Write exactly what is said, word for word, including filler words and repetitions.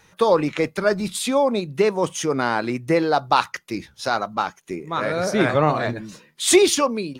cattoliche tradizioni devozionali della Bhakti, Sara Bhakti, ma, eh, sì, eh, però, eh, si somiglia